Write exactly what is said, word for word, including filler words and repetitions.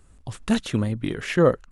Of that you may be assured.